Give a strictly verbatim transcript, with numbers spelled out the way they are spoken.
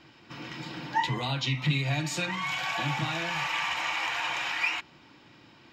Taraji P. Henson, Empire.